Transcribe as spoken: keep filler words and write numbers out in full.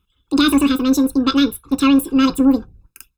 The gas also has mentions in Badlands, the Terrence Malick's movie.